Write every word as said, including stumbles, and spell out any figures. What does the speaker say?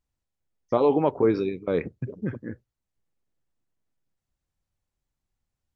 Fala alguma coisa aí, vai.